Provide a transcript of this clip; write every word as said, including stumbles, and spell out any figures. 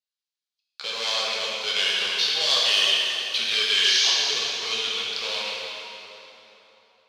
그러한 것들을 좀 피곤하게 주제들 사고로 보여주는 그런